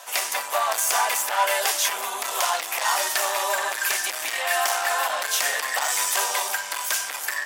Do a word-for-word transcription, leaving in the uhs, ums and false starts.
Pasare stare laggiù al caldo che ti piace tanto.